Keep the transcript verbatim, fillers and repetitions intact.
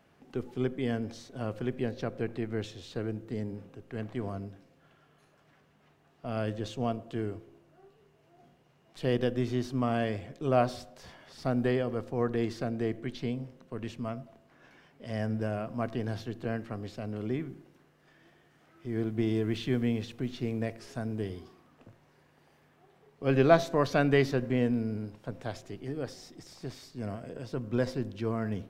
to Philippians, uh, Philippians chapter three, verses seventeen to twenty-one. I just want to say that this is my last Sunday of a four-day Sunday preaching for this month. And uh, Martin has returned from his annual leave. He will be resuming his preaching next Sunday. Well, the last four Sundays have been fantastic. It was, it's just, you know, it was a blessed journey.